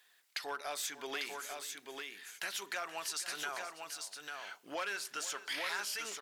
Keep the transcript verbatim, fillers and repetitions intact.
toward us who believe. Toward us who believe. That's what God wants us That's to know. What God wants us to know. What is the surpassing